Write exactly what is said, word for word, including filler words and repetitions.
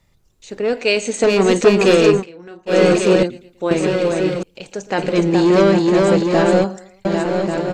Yo creo que ese es el momento en que, que uno puede decir, pues, pues esto está aprendido y aceptado.